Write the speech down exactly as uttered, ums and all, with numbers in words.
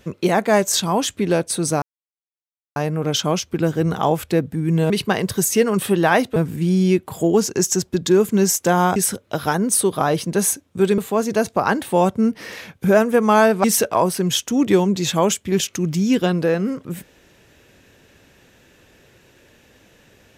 Ehrgeiz, Schauspieler zu sein oder Schauspielerin auf der Bühne. Mich mal interessieren und vielleicht, wie groß ist das Bedürfnis, da ranzureichen? Das würde, bevor Sie das beantworten, hören wir mal, was aus dem Studium, die Schauspielstudierenden.